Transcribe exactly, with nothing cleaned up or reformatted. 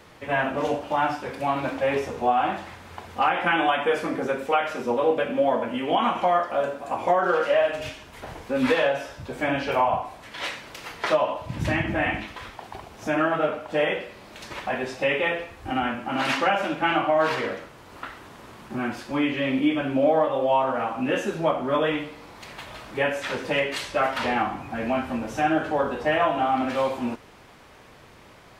That little plastic one that they supply. I kind of like this one because it flexes a little bit more, but you want a, hard, a, a harder edge than this to finish it off. So, same thing. Center of the tape, I just take it and I'm, and I'm pressing kind of hard here. And I'm squeezing even more of the water out. And this is what really gets the tape stuck down. I went from the center toward the tail, now I'm going to go from the